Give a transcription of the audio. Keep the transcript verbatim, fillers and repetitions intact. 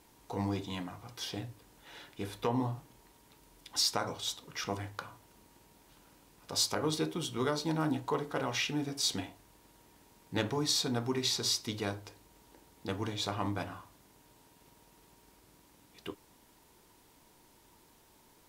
komu jedině má patřit, je v tom starost o člověka. A ta starost je tu zdůrazněná několika dalšími věcmi. Neboj se, nebudeš se stydět, nebudeš zahambená.